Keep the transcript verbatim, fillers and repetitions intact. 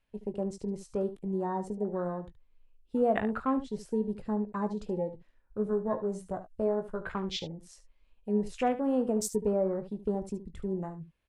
against a mistake in the eyes of the world. He had unconsciously become agitated over what was the affair of her conscience, and was struggling against the barrier he fancied between them.